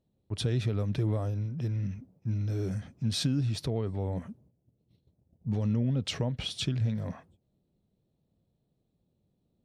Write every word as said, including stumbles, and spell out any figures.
reportage, eller om det var en, en, en, øh, en sidehistorie, hvor, hvor nogle af Trumps tilhængere